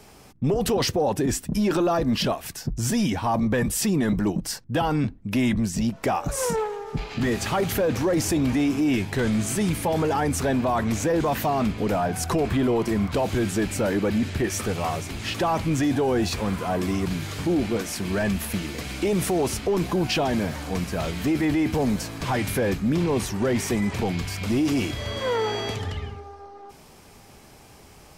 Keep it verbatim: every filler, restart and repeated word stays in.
Motorsport ist Ihre Leidenschaft. Sie haben Benzin im Blut. Dann geben Sie Gas. Mit heidfeld racing punkt de können Sie Formel eins Rennwagen selber fahren oder als Co-Pilot im Doppelsitzer über die Piste rasen. Starten Sie durch und erleben pures Rennfeeling. Infos und Gutscheine unter w w w punkt heidfeld Bindestrich racing punkt de.